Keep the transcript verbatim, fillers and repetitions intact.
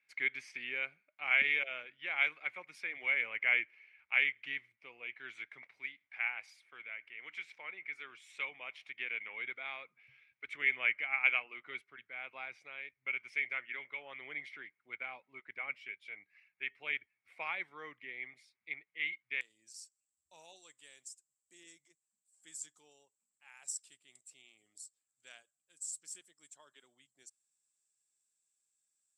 It's good to see you. I uh, yeah, I, I felt the same way. Like I, I gave the Lakers a complete pass for that game, which is funny because there was so much to get annoyed about. Between like I thought Luka was pretty bad last night, but at the same time, you don't go on the winning streak without Luka Doncic, and they played five road games in eight days, all against big, physical, ass-kicking teams that specifically target a weakness.